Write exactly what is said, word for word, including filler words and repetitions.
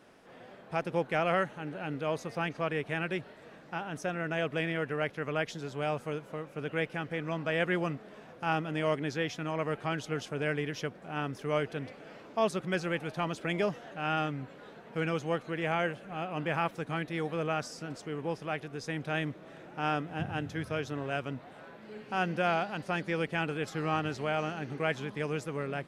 Pat the Cope Gallagher and, and also thank Claudia Kennedy uh, and Senator Niall Blaney, our Director of Elections as well, for, for, for the great campaign run by everyone um, in the organisation and all of our councillors for their leadership um, throughout. And also commiserate with Thomas Pringle, um, who knows worked really hard uh, on behalf of the county over the last, since we were both elected at the same time, um, and, and two thousand eleven. And, uh, and thank the other candidates who ran as well, and, and congratulate the others that were elected.